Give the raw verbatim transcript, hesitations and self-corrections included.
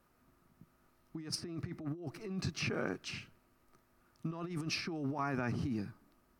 We are seeing people walk into church not even sure why they're here.